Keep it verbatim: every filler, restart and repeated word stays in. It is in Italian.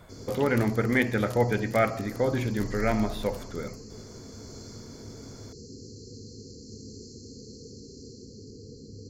L'emulatore non permette la copia di parti di codice di un programma software.